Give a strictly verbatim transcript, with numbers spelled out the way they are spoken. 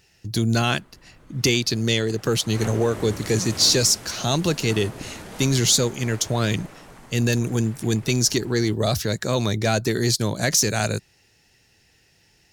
Do not date and marry the person you're going to work with because it's just complicated. Things are so intertwined. And then when, when things get really rough, you're like, oh my God, there is no exit out of it.